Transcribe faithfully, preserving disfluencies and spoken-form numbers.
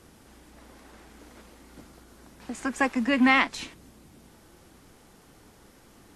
This looks like a good match.